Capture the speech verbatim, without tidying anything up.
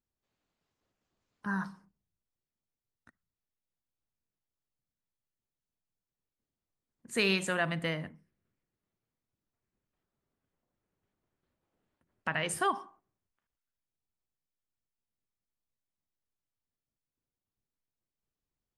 Ah, sí, seguramente para eso.